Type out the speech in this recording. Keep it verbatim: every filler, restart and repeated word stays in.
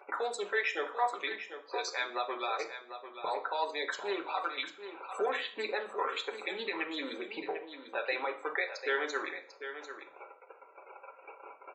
Concentration of property, says M. Laboulaye, while causing extreme poverty, forced the emperors to feed and amuse the people, that they might forget their misery.